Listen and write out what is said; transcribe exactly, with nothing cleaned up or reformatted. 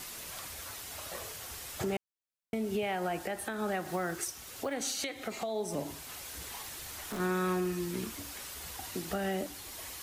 Man, yeah, like, that's not how that works. What a shit proposal. Um, but